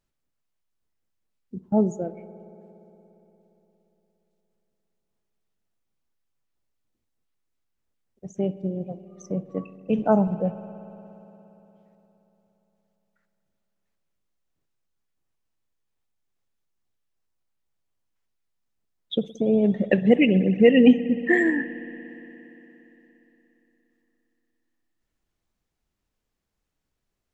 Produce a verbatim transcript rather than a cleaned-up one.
بتهزر. يا ساتر يا رب، يا ساتر، ايه القرف ده؟ شفت ايه؟ ابه- ابهرني ابهرني.